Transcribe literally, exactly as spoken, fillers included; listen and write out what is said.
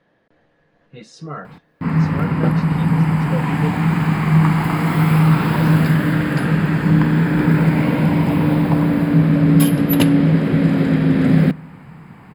He's smart. Smart enough to keep his utility